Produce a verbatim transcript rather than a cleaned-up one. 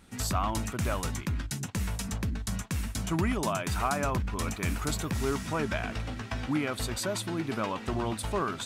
sound fidelity. To realize high output and crystal clear playback, we have successfully developed the world's first